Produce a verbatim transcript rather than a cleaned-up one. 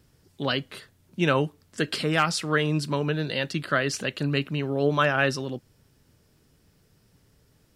like, you know, the chaos reigns moment in Antichrist that can make me roll my eyes a little.